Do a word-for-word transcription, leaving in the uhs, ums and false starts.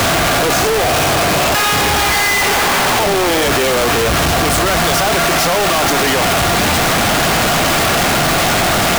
dear, oh dear. This wreck is out of control now to the yacht.